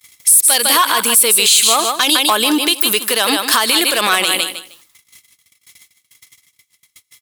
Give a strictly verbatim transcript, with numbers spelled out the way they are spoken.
स्पर्धा आधीचे विश्व आणि ऑलिम्पिक विक्रम खालील प्रमाणे.